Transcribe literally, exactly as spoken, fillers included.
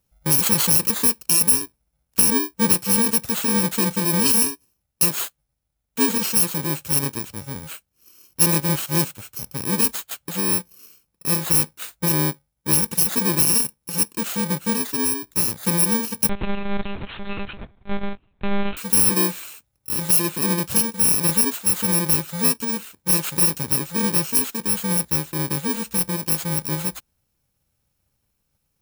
welcher Side-Effekt aber dann wieder keine Depression erzeugen würde, als diese Phase, die ich gerade beschrieben habe. Allerdings nicht das Körper. Und jetzt, so äh, seit einem ja, Dreivierteljahr, habe ich sieben Kilo verloren, also verloren. Freilich, weil ich irgendwie krank war oder sonst was, sondern weil ich wirklich nichts weiter, weil ich weniger Fleisch gegessen habe, weil ich weniger Süßigkeiten gegessen habe und so.